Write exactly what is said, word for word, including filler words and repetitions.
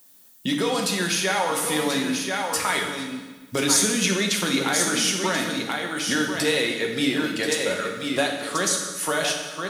You go into your shower feeling tired, but as soon as you reach for the Irish Spring, your day immediately gets better. That crisp, fresh,